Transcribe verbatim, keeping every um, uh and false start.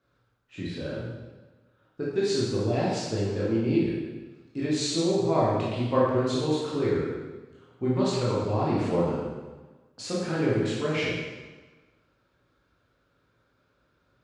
she said. "But this is the last thing that we needed. It is so hard to keep our principles clear. We must have a body for them, some kind of expression."